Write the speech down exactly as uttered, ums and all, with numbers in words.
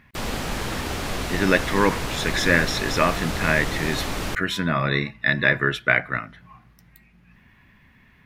His electoral success is often tied to his personality and diverse background.